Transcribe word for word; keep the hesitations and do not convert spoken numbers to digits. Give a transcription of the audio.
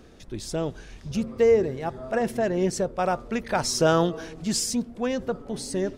instituição de terem a preferência para a aplicação de cinquenta por cento